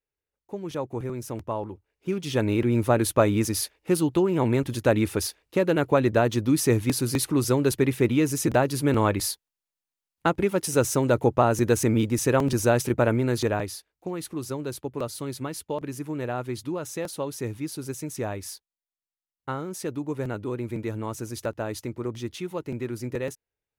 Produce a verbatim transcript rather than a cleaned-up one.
Como já ocorreu em São Paulo, Rio de Janeiro e em vários países, resultou em aumento de tarifas, queda na qualidade dos serviços e exclusão das periferias e cidades menores. A privatização da Copasa e da CEMIG será um desastre para Minas Gerais, com a exclusão das populações mais pobres e vulneráveis do acesso aos serviços essenciais. A ânsia do governador em vender nossas estatais tem por objetivo atender os interesses